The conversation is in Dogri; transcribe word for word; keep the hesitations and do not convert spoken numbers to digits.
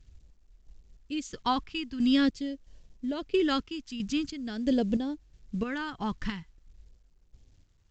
इस औखी दुनिया च लौह्की लौह्की चीजें च नंद लब्भना बड़ा औखा ऐ।